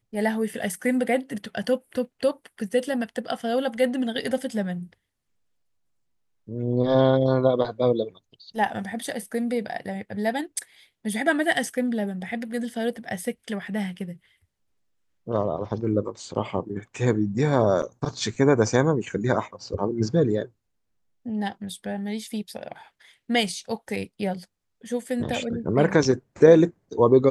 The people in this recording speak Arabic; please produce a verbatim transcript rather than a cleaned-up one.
يا لهوي، في الايس كريم بجد بتبقى توب توب توب، بالذات لما بتبقى فراولة بجد من غير اضافة لبن. آه لا، بحبها باللبن اكتر. لا، ما بحبش ايس كريم بيبقى لما يبقى بلبن. مش بحب عامة ايس كريم بلبن، بحب بجد الفراولة تبقى سك لوحدها كده. لا لا، بحب اللبن الصراحة، بيديها بيديها تاتش كده دسامة، بيخليها أحلى الصراحة بالنسبة لي يعني. لا، مش ب- ماليش فيه بصراحة. ماشي اوكي، يلا. شوف انت، ماشي طيب، قولي التاني. المركز الثالث